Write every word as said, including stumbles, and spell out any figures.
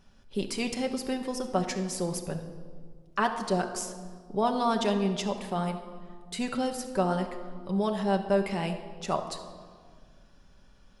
Heat two tablespoonfuls of butter in the saucepan. Add the ducks, one large onion chopped fine, two cloves of garlic and one herb bouquet chopped.